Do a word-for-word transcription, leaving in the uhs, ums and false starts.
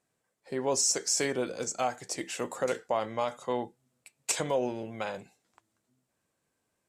He was succeeded as architectural critic by Michael Kimmelman.